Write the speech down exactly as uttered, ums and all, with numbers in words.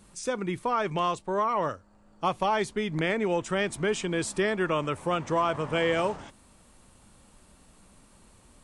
seventy-five miles per hour. A five-speed manual transmission is standard on the front drive of A O.